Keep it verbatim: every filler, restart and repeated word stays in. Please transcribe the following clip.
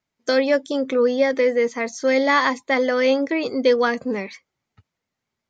Repertorio que incluía desde zarzuela hasta Lohengrin de Wagner.